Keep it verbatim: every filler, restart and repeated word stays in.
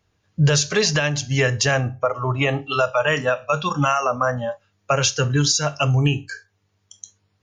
Després d'anys viatjant per l'Orient la parella va tornar a Alemanya per establir-se a Munic.